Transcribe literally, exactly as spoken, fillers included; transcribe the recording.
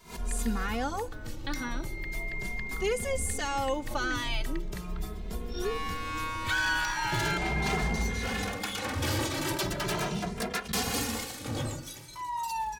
Smile. Uh-huh. This is so fun.